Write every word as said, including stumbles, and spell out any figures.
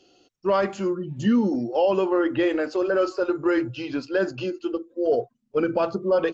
try to redo all over again. And so let us celebrate Jesus. Let's give to the poor. On a particular day,